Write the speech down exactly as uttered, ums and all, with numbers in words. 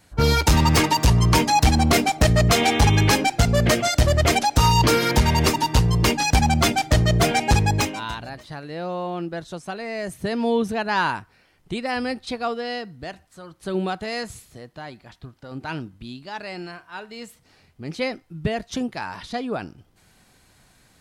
Arratsaldeon bertsozale zemuz gara. Tira hementxe gaude bertzortzeun batez eta ikasturte honetan bigarren aldiz hementxe bertsoinka saioan.